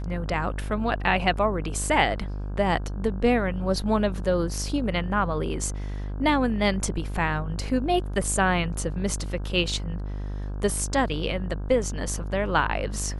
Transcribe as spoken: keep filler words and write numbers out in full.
no doubt, from what I have already said, that the Baron was one of those human anomalies, now and then to be found, who make the science of mystification the study and the business of their lives.